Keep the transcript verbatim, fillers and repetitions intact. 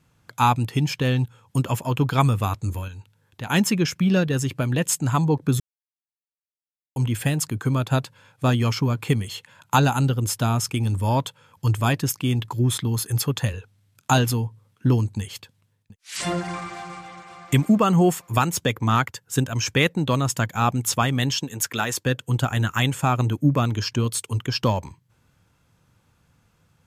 Abend hinstellen und auf Autogramme warten wollen. Der einzige Spieler, der sich beim letzten Hamburg-Besuch um die Fans gekümmert hat, war Joshua Kimmich. Alle anderen Stars gingen Wort und weitestgehend grußlos ins Hotel. Also lohnt nicht. Im U-Bahnhof Wandsbek-Markt sind am späten Donnerstagabend zwei Menschen ins Gleisbett unter eine einfahrende U-Bahn gestürzt und gestorben.